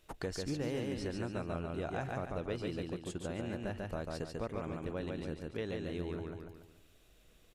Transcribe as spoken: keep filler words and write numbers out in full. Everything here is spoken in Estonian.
kes üle-eelmisel nädalal ja ähvardab esile kutsuda enne tähtaegset parlamendivalimised veel enne jõule.